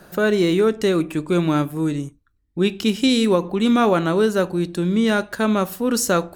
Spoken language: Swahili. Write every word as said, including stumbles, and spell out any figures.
safari yeyote uchukue mwavuli. Wiki hii wakulima wanaweza kuitumia kama fursa